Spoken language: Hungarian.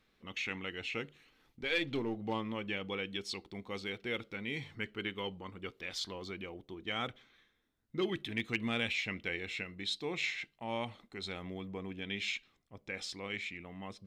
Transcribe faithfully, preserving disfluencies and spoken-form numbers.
semlegesek. De egy dologban nagyjából egyet szoktunk azért érteni, mégpedig abban, hogy a Tesla az egy autógyár, de úgy tűnik, hogy már ez sem teljesen biztos. A közelmúltban ugyanis a Tesla és Elon Musk